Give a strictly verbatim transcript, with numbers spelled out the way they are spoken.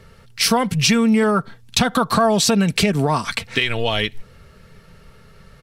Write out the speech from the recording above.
Trump Junior, Tucker Carlson, and Kid Rock. Dana White.